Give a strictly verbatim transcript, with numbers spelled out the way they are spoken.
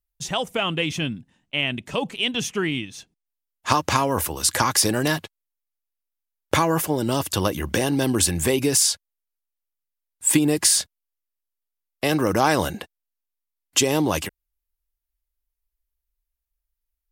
Health Foundation, and Koch Industries. How powerful is Cox Internet? Powerful enough to let your band members in Vegas, Phoenix, and Rhode Island jam like